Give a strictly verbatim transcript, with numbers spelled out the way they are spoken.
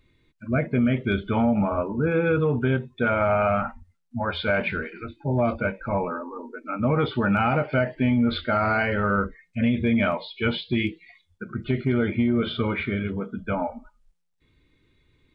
I'd like to make this dome a little bit uh, more saturated. Let's pull out that color a little bit. Now notice we're not affecting the sky or anything else, just the, the particular hue associated with the dome.